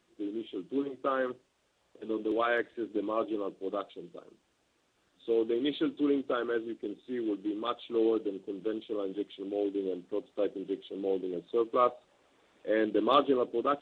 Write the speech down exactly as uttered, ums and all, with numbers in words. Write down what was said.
the initial tooling time, and on the y-axis, the marginal production time. So the initial tooling time, as you can see, will be much lower than conventional injection molding and prototype injection molding and surplus. And the marginal production